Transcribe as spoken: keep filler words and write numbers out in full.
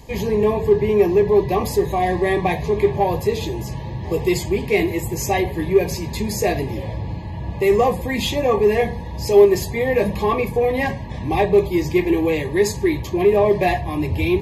Usually known for being a liberal dumpster fire ran by crooked politicians, but this weekend is the site for U F C two seventy. They love free shit over there, so in the spirit of California, MyBookie is giving away a risk-free twenty dollar bet on the game